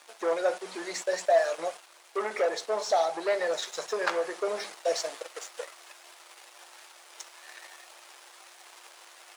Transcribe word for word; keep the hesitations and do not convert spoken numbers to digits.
dal punto di vista esterno, colui che è responsabile nell'associazione non riconosciuta è sempre questo.